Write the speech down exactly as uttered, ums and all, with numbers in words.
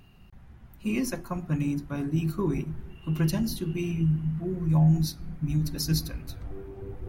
He is accompanied by Li Kui, who pretends to be Wu Yong's mute assistant.